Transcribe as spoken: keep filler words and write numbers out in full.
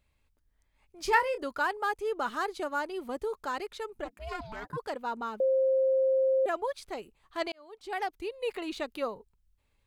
જ્યારે દુકાનમાંથી બહાર જવાની વધુ કાર્યક્ષમ પ્રક્રિયા લાગુ કરવામાં આવી, ત્યારે મને રમૂજ થઈ અને હું ઝડપથી નીકળી શક્યો.